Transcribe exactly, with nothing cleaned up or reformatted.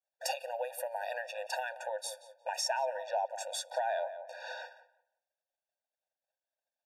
taken away from my energy and time towards my salary job, which was cryo.